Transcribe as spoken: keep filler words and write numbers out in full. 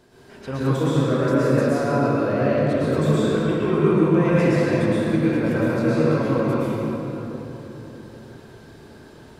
Se non fosse per la stessa da lei, se non fosse per tutto quello che un paese senso, qui per la fantasia della